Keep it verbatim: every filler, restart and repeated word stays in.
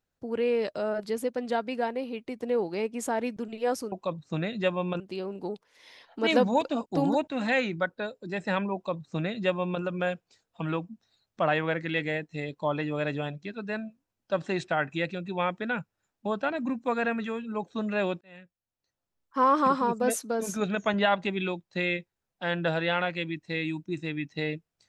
पूरे अ, जैसे पंजाबी गाने हिट इतने हो गए कि सारी दुनिया वो कब सुने जब हम सुनती है उनको। नहीं मतलब वो तो तुम। वो तो है ही, बट जैसे हम लोग कब सुने जब मतलब मैं हम लोग पढ़ाई वगैरह के लिए गए थे, कॉलेज वगैरह ज्वाइन किए, तो देन तब से स्टार्ट किया, क्योंकि वहाँ पे ना वो होता है ना ग्रुप वगैरह में जो लोग सुन रहे होते हैं। हाँ हाँ क्योंकि हाँ, उसमें बस क्योंकि बस। उसमें पंजाब के भी लोग थे, एंड हरियाणा के भी थे, यूपी से भी थे,